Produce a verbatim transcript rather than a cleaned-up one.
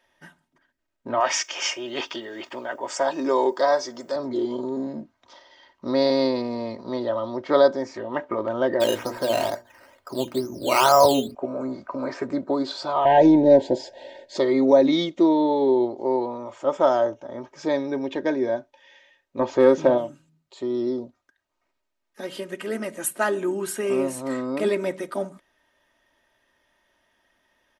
No, es que sí, es que yo he visto unas cosas locas, así que también me, me llama mucho la atención, me explota en la cabeza, o sea, como que wow, como, como ese tipo hizo esa vaina, o sea, se se ve igualito, o no sé, o sea, también es que se ven de mucha calidad, no sé, o sea, Sí. sí, Hay gente que le mete hasta luces, que ujú, le mete con